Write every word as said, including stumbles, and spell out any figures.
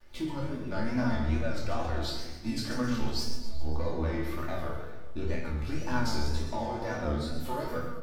two hundred ninety-nine U S dollars. These commercials will go away forever. You'll get complete access to all the downloads forever.